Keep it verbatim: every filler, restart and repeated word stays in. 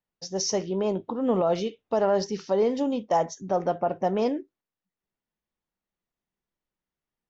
de seguiment cronològic per a les diferents unitats del Departament.